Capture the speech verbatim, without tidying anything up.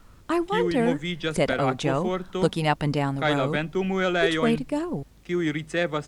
I wonder, said Ojo, looking up and down the road, which way to go.